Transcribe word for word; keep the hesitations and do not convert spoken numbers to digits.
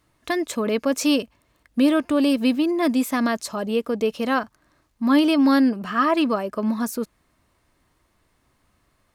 ton छोडेपछि मेरो टोली विभिन्न दिशामा छरिएको देखेर मैले मन भारी भएको महसुस